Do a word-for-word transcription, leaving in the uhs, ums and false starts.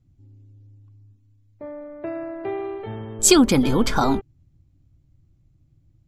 就诊流程：